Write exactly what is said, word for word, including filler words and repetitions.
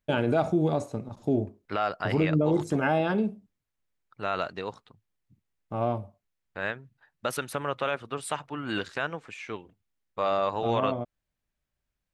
يعني ده اخوه اصلا، اخوه. لا لا، المفروض هي ان ده ورث اخته. معاه يعني. لا لا، دي اخته. اه. فاهم. باسم سمرة طالع في دور صاحبه اللي خانه في الشغل، فهو رد. اه.